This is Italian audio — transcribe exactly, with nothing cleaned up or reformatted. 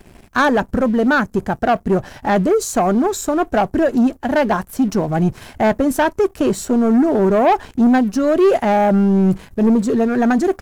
alla problematica proprio eh, del sonno sono proprio i ragazzi giovani. Eh, pensate che sono loro i maggiori ehm, la maggiore